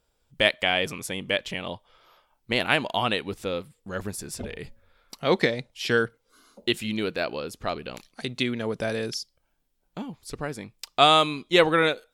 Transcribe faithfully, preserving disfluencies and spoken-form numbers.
bet guys on the same bet channel. Man, I'm on it with the references today. Okay, sure. If you knew what that was, probably don't. I do know what that is. Oh, surprising. Um, yeah, we're gonna